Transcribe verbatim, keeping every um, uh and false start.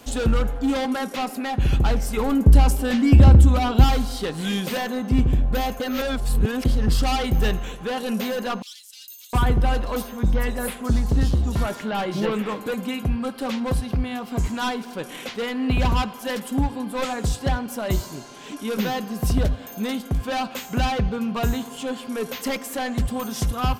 und ihr, um etwas mehr als die unterste Liga zu erreichen. Süß. Werde die Bad M Fs nicht entscheiden, während ihr dabei seid, euch für Geld als Polizist zu verkleiden. Und denn gegen Mütter muss ich mir verkneifen, denn ihr habt selbst Hurensohn als Sternzeichen. Ihr werdet hier nicht verbleiben, weil ich euch mit Text an die Todesstrafe